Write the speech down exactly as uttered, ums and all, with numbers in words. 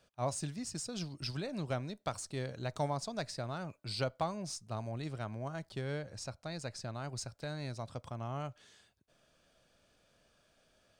Alors, Sylvie, c'est ça, je, je voulais nous ramener parce que la convention d'actionnaires, je pense, dans mon livre à moi, que certains actionnaires ou certains entrepreneurs